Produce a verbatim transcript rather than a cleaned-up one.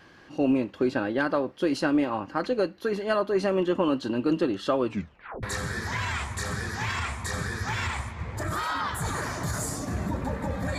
后面推下来压到最下面啊，它这个最压到最下面之后呢，只能跟这里稍微去。